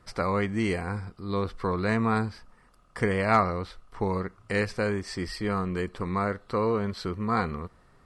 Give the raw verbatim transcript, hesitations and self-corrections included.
Hasta hoy día, los problemas creados por esta decisión de tomar todo en sus manos